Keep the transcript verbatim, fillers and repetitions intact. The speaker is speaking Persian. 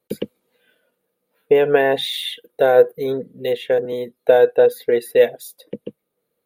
فیلمش در این نشانی در دسترس است.